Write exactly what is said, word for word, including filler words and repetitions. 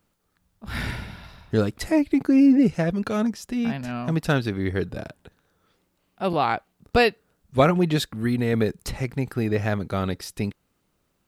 You're like, technically, they haven't gone extinct. I know. How many times have you heard that? A lot. But why don't we just rename it, technically, they haven't gone extinct?